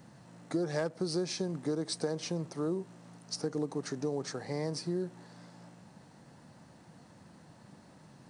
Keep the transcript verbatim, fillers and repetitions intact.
Good head position, good extension through. Let's take a look what you're doing with your hands here.